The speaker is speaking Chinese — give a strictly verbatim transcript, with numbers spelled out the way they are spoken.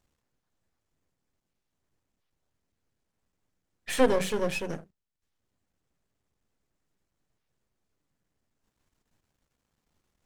是的，是的，是的。